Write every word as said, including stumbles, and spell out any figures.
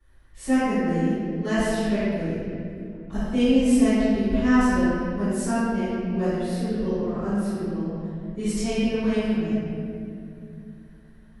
Secondly, less strictly. A thing is said to be passive when something, whether suitable or unsuitable, is taken away from it.